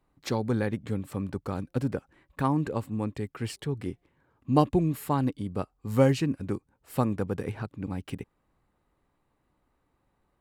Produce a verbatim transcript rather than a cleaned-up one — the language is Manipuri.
ꯆꯥꯎꯕ ꯂꯥꯏꯔꯤꯛ ꯌꯣꯟꯐꯝ ꯗꯨꯀꯥꯟ ꯑꯗꯨꯗ "ꯀꯥꯎꯟꯠ ꯑꯣꯐ ꯃꯣꯟꯇꯦ ꯀ꯭ꯔꯤꯁꯇꯣ"ꯒꯤ ꯃꯄꯨꯡ ꯐꯥꯅ ꯏꯕ ꯚꯔꯖꯟ ꯑꯗꯨ ꯐꯪꯗꯕꯗ ꯑꯩꯍꯥꯛ ꯅꯨꯡꯉꯥꯏꯈꯤꯗꯦ ꯫